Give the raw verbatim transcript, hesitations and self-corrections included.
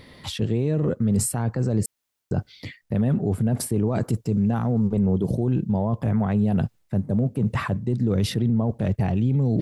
غير من الساعة كذا للساعة، تمام، وفي نفس الوقت تمنعه من دخول مواقع معينة. فأنت ممكن تحدد له عشرين موقع تعليمي